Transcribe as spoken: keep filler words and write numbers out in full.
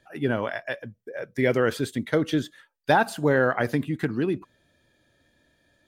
you know, the other assistant coaches. That's where I think you could really